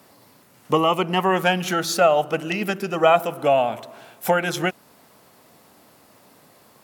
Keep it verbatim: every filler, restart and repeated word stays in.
Beloved, never avenge yourself, but leave it to the wrath of God. For it is written,